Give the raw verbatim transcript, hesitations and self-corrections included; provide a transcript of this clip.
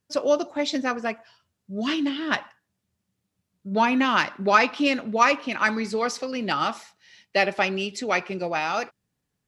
So all the questions, I was like, why not? Why not? Why can't, why can't, I'm resourceful enough that if I need to, I can go out.